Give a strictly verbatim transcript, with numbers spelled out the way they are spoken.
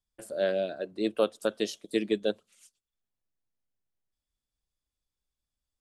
قد ايه بتقعد تفتش كتير جدا.